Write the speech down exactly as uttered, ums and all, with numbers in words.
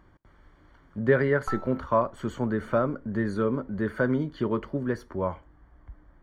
Derrière ces contrats, ce sont des femmes, des hommes, des familles qui retrouvent l'espoir.